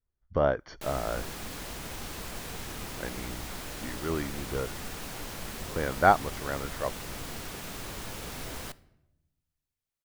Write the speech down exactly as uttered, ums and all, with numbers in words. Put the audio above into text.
But, uh, I mean, you really need to plan that much around in trouble.